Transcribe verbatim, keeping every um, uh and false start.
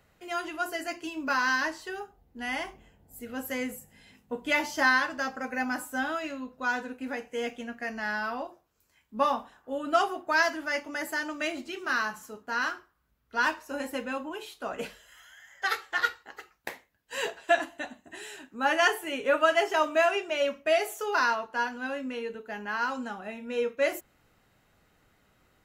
A opinião de vocês aqui embaixo, né? Se vocês, o que acharam da programação e o quadro que vai ter aqui no canal. Bom, o novo quadro vai começar no mês de março, tá? Claro que se eu receber alguma história. Mas assim, eu vou deixar o meu e-mail pessoal, tá? Não é o e-mail do canal, não. É o e-mail pessoal.